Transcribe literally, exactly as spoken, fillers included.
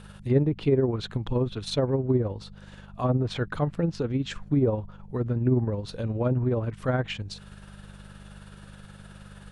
The indicator was composed of several wheels. On the circumference of each wheel were the numerals, and one wheel had fractions.